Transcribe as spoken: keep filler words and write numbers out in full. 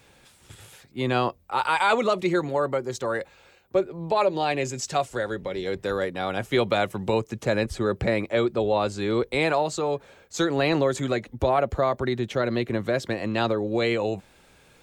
you know, I, I would love to hear more about this story. But bottom line is it's tough for everybody out there right now, and I feel bad for both the tenants who are paying out the wazoo and also certain landlords who like bought a property to try to make an investment, and now they're way over.